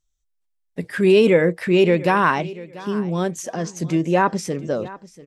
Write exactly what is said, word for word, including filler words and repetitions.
The creator, creator God, he wants us to do the opposite of those.